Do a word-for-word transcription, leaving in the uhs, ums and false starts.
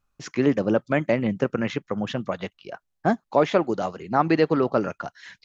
Skill development and entrepreneurship promotion project किया। हाँ, कौशल गोदावरी नाम भी देखो लोकल रखा।